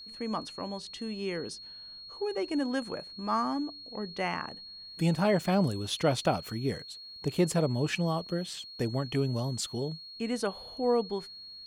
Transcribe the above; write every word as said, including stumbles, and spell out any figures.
three months, for almost two years. Who are they going to live with, mom or dad? The entire family was stressed out for years. The kids had emotional outbursts. They weren't doing well in school. It is a horrible